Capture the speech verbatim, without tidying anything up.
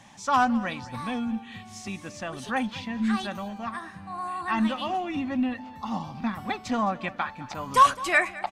sun, raise the moon, see the celebrations and all that. And oh, even, uh, oh man, wait till I get back and tell the Doctor!